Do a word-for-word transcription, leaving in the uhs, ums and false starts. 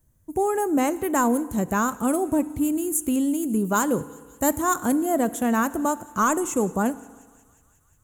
પૂર્ણ મેલ્ટડાઉન થતાં અણુભઠ્ઠીની સ્ટીલની દિવાલો તથા અન્ય રક્ષણાત્મક આડશો પણ